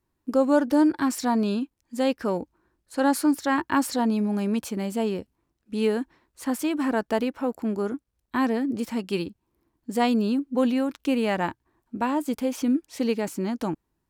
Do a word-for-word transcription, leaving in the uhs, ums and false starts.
ग'बर्धन आसरानी, जायखौ सरासनस्रा आसरानी मुङै मिथिनाय जायो, बियो सासे भारतारि फावखुंगुर आरो दिथागिरि, जायनि बलीवुड केरियारआ बा जिथाइसिम सोलिगासिनो दं।